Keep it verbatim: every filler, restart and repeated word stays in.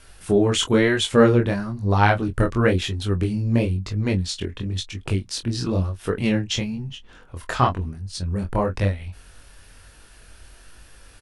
Four squares further down, lively preparations were being made to minister to Mister Catesby's love for interchange of compliments and repartee.